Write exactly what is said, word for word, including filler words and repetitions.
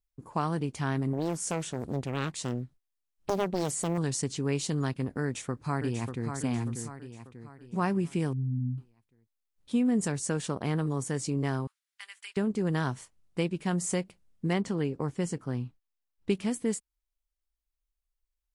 quality time and real social interaction. It'll be a similar situation like an urge for party urge after for party exams. Party after party. Why we feel. Humans are social animals, as you know, and if they don't do enough, they become sick, mentally or physically. Because this